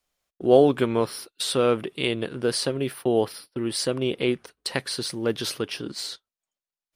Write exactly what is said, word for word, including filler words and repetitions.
Wohlgemuth served in the seventy-fourth through seventy-eighth Texas legislatures.